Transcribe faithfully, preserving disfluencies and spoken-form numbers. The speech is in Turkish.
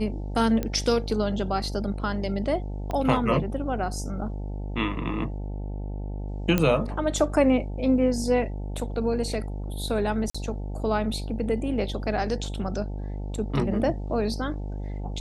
Ben üç dört yıl önce başladım pandemide. Ondan Hı-hı. beridir var aslında. Hı-hı. Güzel. Ama çok hani İngilizce çok da böyle şey söylenmesi çok kolaymış gibi de değil ya. Çok herhalde tutmadı Türk dilinde. Hı-hı. O yüzden